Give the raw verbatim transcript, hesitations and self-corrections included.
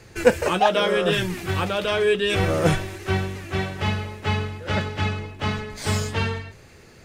Another rhythm, another rhythm.